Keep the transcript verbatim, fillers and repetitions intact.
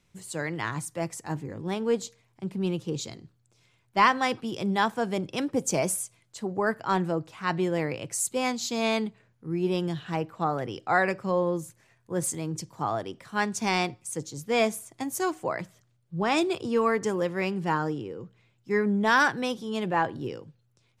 certain aspects of your language and communication. That might be enough of an impetus to work on vocabulary expansion, reading high-quality articles, listening to quality content such as this, and so forth. When you're delivering value, you're not making it about you.